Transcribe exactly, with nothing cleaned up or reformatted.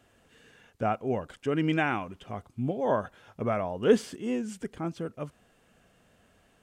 dot org. Joining me now to talk more about all this is the Concert of